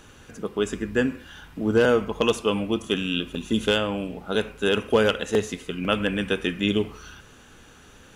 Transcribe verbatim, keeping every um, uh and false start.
هتبقى كويسه جدا. وده خلاص بقى موجود في في الفيفا، وحاجات ريكواير اساسي في المبنى ان انت تديله